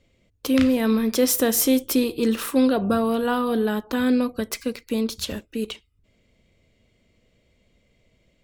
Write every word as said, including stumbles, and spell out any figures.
Timu ya Manchester City ilifunga bao lao la tano katika kipindi cha pili.